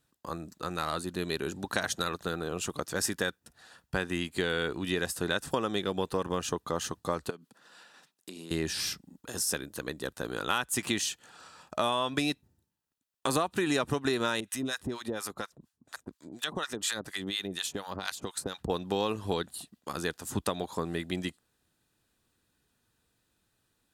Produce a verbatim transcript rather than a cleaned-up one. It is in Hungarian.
annál az időmérős bukásnál ott nagyon-nagyon sokat veszített, pedig uh, úgy érezte, hogy lett volna még a motorban sokkal-sokkal több, és ez szerintem egyértelműen látszik is. Amit az Aprilia problémáit illeti, ugye azokat gyakorlatilag csináltak egy vé négyes Yamaha sok szempontból, hogy azért a futamokon még mindig